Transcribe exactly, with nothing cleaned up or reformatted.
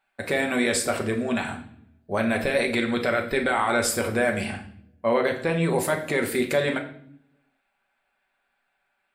كانوا يستخدمونها والنتائج المترتبة على استخدامها، ووجدتني أفكر في كلمة